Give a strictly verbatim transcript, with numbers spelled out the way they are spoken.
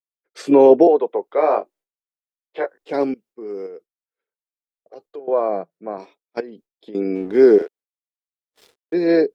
スノーボードとか、キャキャンプ、あとは、まあ、ハイキングで